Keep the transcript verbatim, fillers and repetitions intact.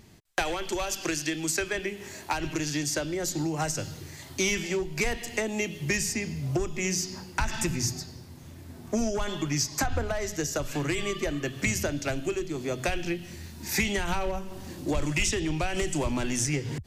I want to ask President Museveni and President Samia Suluhu Hassan, if you get any busybodies activists who want to destabilize the sovereignty and the peace and tranquility of your country, finya hawa, warudishe nyumbani tuwamalizie.